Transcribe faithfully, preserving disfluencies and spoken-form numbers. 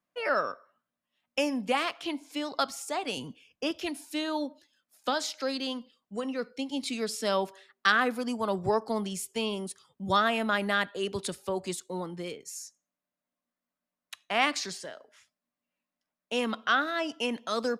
there. And that can feel upsetting. It can feel frustrating when you're thinking to yourself, I really want to work on these things. Why am I not able to focus on this? Ask yourself, am I in other